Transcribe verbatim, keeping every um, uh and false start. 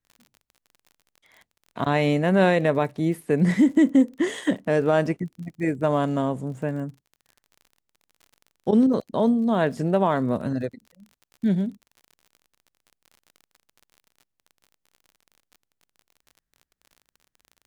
Aynen öyle, bak iyisin. Evet, bence kesinlikle izlemen lazım senin. Onun, onun haricinde var mı önerebileceğin? Hı hı.